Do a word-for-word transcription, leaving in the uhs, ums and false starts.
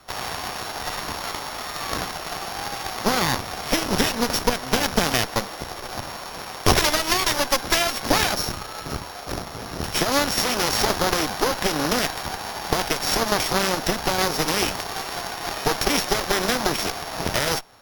He didn't expect that to happen. Look at him leading with the fast press. John Cena suffered a broken neck back at SummerSlam two thousand eight. Batista remembers it as